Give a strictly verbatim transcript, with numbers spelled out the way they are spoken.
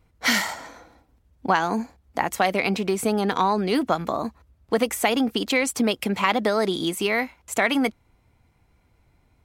Well, that's why they're introducing an all-new Bumble, with exciting features to make compatibility easier, starting the